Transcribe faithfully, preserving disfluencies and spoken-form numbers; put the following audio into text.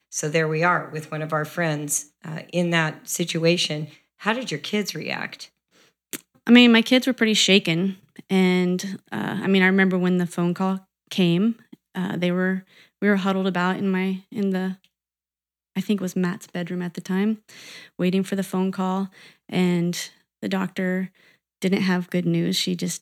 So there we are with one of our friends uh, in that situation. How did your kids react? I mean, my kids were pretty shaken. And uh, I mean, I remember when the phone call came, uh, they were, we were huddled about in my, in the, I think it was Matt's bedroom at the time, waiting for the phone call. And the doctor didn't have good news. She just